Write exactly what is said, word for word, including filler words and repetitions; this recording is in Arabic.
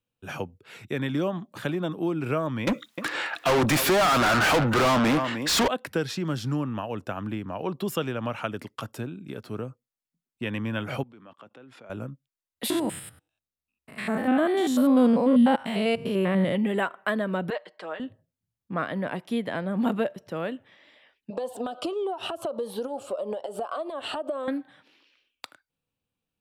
الحب. يعني اليوم خلينا نقول رامي أو دفاعا عن حب رامي, رامي شو أكتر شي مجنون معقول تعمليه؟ معقول توصلي لمرحلة القتل يا ترى؟ يعني من الحب ما قتل فعلا؟ شوف ما نجم نقول لا هيك يعني إنه لا أنا ما بقتل، مع إنه أكيد أنا ما بقتل، بس ما كله حسب ظروفه. إنه إذا أنا حدا